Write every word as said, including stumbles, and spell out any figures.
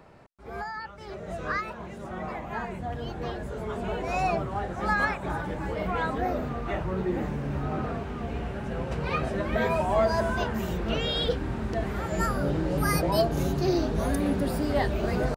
I want to see it.